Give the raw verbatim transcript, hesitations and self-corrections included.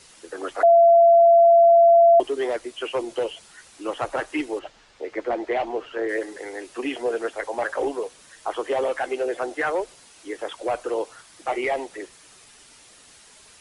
de nuestra... Como tú bien has dicho, son dos los atractivos eh, que planteamos eh, en, en el turismo de nuestra comarca. Uno, asociado al Camino de Santiago, y esas cuatro variantes